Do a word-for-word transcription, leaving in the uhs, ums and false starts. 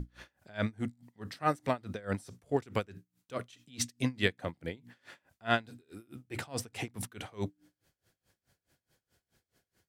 um, who were transplanted there and supported by the Dutch East India Company. And because the Cape of Good Hope